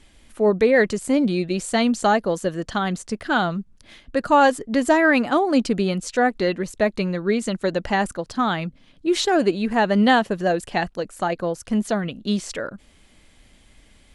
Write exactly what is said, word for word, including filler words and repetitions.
forbear to send you these same cycles of the times to come, because, desiring only to be instructed respecting the reason for the Paschal time, you show that you have enough of those Catholic cycles concerning Easter.